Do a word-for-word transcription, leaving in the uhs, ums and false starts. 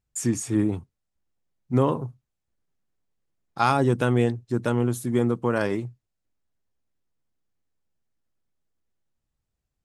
Sí, sí. No. Ah, yo también, yo también lo estoy viendo por ahí.